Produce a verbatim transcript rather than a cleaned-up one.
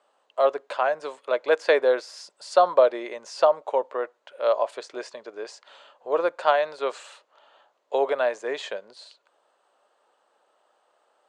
are the kinds of, like, let's say there's somebody in some corporate uh, office listening to this. What are the kinds of organizations